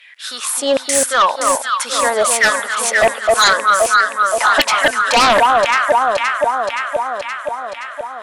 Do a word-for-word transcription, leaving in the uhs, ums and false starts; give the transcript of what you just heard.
He seemed still to hear the sound of his own lungs. Put her down.